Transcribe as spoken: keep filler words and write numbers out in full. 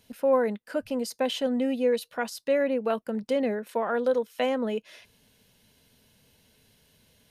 For and cooking a special New Year's prosperity welcome dinner for our little family.